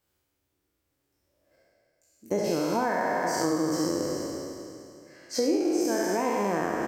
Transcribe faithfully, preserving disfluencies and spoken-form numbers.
that your heart is open to. So you can start right now